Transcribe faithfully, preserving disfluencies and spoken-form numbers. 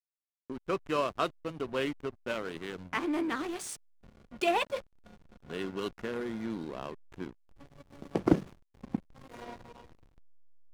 who took your husband away to bury him. Ananias? Dead? They will carry you out, too.